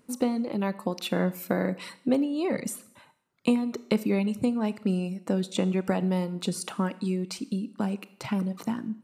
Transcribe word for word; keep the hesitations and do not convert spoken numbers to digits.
It's been in our culture for many years. And if you're anything like me, those gingerbread men just taunt you to eat like ten of them.